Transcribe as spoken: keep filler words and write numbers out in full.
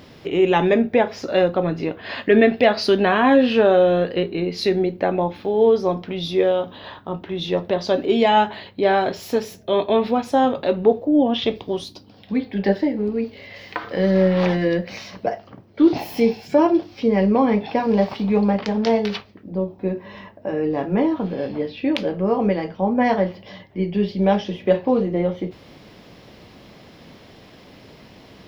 et la même personne, euh, comment dire, le même personnage euh, et, et se métamorphose en plusieurs, en plusieurs personnes. Et il y a, il y a, on, on voit ça beaucoup hein, chez Proust. Oui, tout à fait, oui, oui. Euh, bah, toutes ces femmes, finalement, incarnent la figure maternelle. Donc, euh, euh, la mère, bien sûr, d'abord, mais la grand-mère, les deux images se superposent. Et d'ailleurs, c'est